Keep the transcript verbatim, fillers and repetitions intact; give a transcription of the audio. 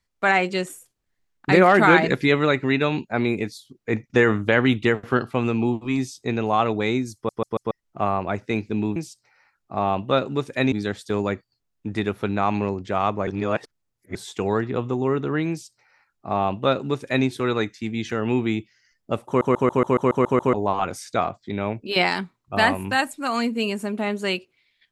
but I just they I've are tried. good. If you ever like read them, I mean, it's it, they're very different from the movies in a lot of ways, but but, but um, I think the movies, um, but with any movies are still like did a phenomenal job, like the story of the Lord of the Rings. Um, but with any sort of like T V show or movie, of course, course, course, course, course, course, course a lot of stuff, you know. Yeah, that's um, that's the only thing is sometimes like